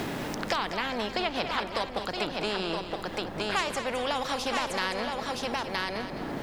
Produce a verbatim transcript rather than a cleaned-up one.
ก่อนหน้านี้ก็ยังเห็นทำตัวปกติดีปกติดีใครจะไปรู้เราว่าเขาคิดแบบนั้นเราว่าเขาคิดแบบนั้น